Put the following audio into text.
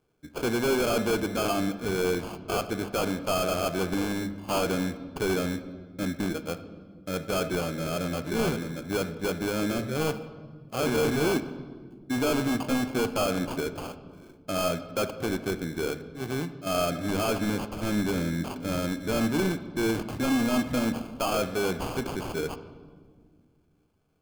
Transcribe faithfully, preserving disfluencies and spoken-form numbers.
Kırılı adırdan arkadaşların sağla adırın harın kırın öntüle adırın arın adırın adırın adırın adırın güzel bir sanatı sağlamıştır. That's pretty certain good. You have this tendons, and then this is young nonsense started sixty-six.